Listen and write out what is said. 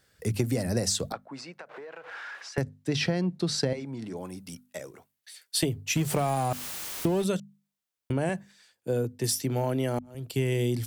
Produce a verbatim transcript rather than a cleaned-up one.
e che viene adesso acquisita per settecentosei milioni di euro. Sì, cifra costosa, me eh, testimonia anche il